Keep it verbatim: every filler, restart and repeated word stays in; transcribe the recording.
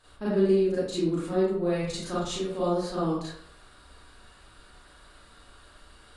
I believe that you would find a way to touch your father's heart.